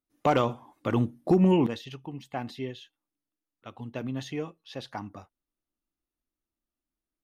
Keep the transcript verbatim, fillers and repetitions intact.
Però, per un cúmul de circumstàncies, la contaminació s'escampa.